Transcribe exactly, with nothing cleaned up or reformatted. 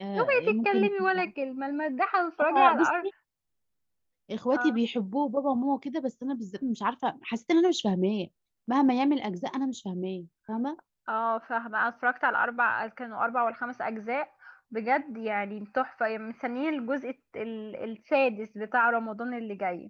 اوعي آه ممكن تتكلمي ولا كلمة، المداحة متفرجة اه على الأرض. بصي، اخواتي اه. بيحبوه بابا وماما كده، بس انا بالذات مش عارفه، حسيت ان انا مش فاهماه. مهما يعمل اجزاء انا مش فاهماه، فاهمه. اه فاهمة، انا اتفرجت على اربع، كانوا اربع ولا خمس اجزاء، بجد يعني تحفة، يعني مستنيين الجزء الت- ال- السادس بتاع رمضان اللي جاي.